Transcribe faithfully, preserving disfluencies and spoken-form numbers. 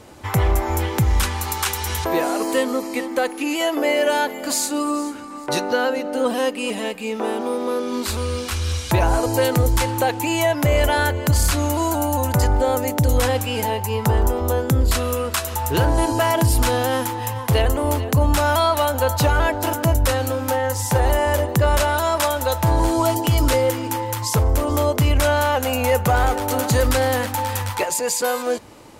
प्यार तेनू किता की है मेरा कसूर, जिद्दां भी तू हैगी हैगी मैनू मंजूर। प्यार तेनू किता की है मेरा कसूर, जिद्दां भी तू हैगी हैगी मैनू मंजूर। लंदन पेरिस में तेनू घुमावांगा, चार्टर ते तेनू मैं सैर करावांगा। तू हैगी मेरी सपनों दी रानी, ये बात तुझे मैं कैसे समझ